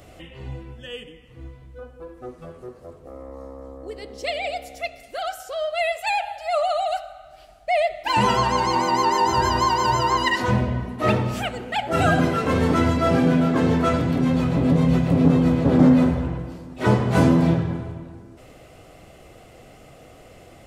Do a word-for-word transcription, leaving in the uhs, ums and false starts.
Lady. With a jaded trick thus always end you. Be gone! Heaven and